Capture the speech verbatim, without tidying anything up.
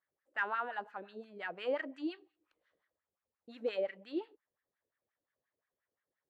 Siamo la famiglia Verdi, i Verdi